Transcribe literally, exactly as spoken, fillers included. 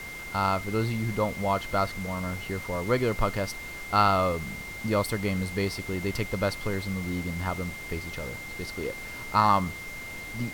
Uh, for those of you who don't watch basketball and are here for our regular podcast, uh, the All-Star Game is basically they take the best players in the league and have them face each other. That's basically it. Um, the